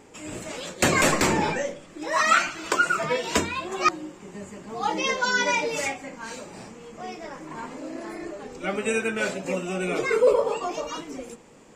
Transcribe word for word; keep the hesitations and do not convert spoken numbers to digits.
मुझे